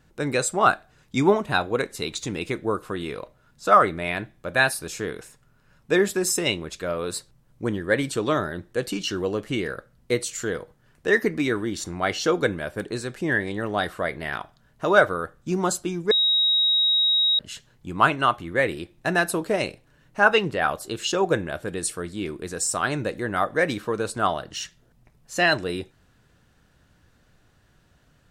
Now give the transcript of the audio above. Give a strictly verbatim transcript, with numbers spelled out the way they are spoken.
then guess what? You won't have what it takes to make it work for you. Sorry, man, but that's the truth. There's this saying which goes, when you're ready to learn, the teacher will appear. It's true. There could be a reason why Shogun Method is appearing in your life right now. However, you must be ready. You might not be ready, and that's okay. Having doubts if Shogun Method is for you is a sign that you're not ready for this knowledge. Sadly,